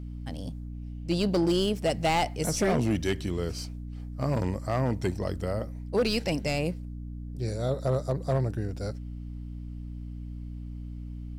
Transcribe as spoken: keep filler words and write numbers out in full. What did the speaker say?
honey. Do you believe that that is that true? That sounds ridiculous. I don't. I don't think like that. What do you think, Dave? Yeah, I, I, I don't agree with that.